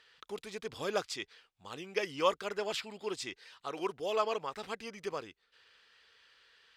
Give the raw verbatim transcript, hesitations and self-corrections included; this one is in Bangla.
করতে যেতে ভয় লাগছে। মালিঙ্গা ইয়র্কার দেওয়া শুরু করেছে আর ওর বল আমার মাথা ফাটিয়ে দিতে পারে।